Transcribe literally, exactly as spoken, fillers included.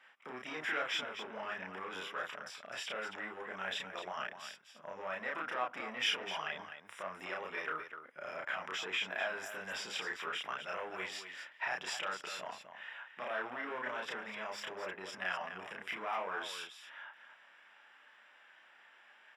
With the introduction of the wine and roses reference, I started reorganizing the lines, although I never dropped the initial line from the elevator uh, conversation as the necessary first line. That always had to start the song. But I reorganized everything else to what it is now, and within a few hours,